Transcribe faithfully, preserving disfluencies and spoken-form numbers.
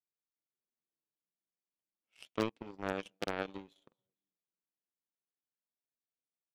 Что ты знаешь про Алису?